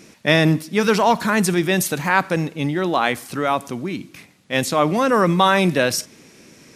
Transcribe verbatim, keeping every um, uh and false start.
And, you know, there's all kinds of events that happen in your life throughout the week. And so I want to remind us